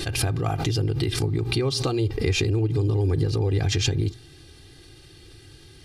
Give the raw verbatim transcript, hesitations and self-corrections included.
Tehát február tizenötödikéig fogjuk kiosztani, és én úgy gondolom, hogy ez óriási segítség.